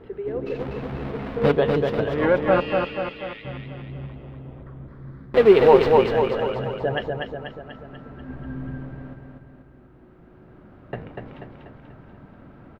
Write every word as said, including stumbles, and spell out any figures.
To be open. Maybe, maybe, maybe it was. Damn it, damn it, damn it, damn it, damn it.